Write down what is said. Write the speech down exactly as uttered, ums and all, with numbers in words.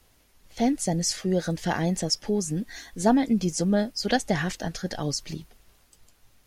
Fans seines früheren Vereins aus Posen sammelten die Summe, sodass der Haftantritt ausblieb.